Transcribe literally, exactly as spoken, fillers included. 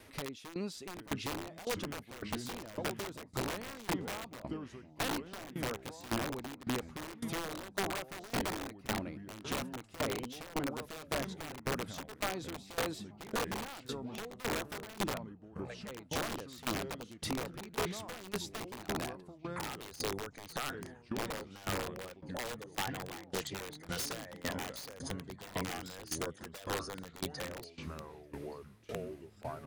locations in Virginia eligible for a casino, well, there's a glaring problem. Any plan for a casino would need to be approved through a local referendum in the county. Jeff McKay, chairman of the Fairfax County Board of Supervisors, says he would not hold a referendum. McKay joined us here on W T O P to explain his thinking on that. Obviously, we're concerned. We don't know what all the final language here is going to say, and I've said from the beginning on this that the devil's in the details.